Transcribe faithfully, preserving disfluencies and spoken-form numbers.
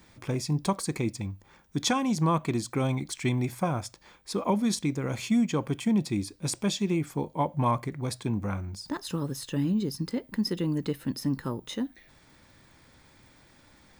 place intoxicating. The Chinese market is growing extremely fast, so obviously there are huge opportunities, especially for upmarket Western brands. That's rather strange, isn't it, considering the difference in culture?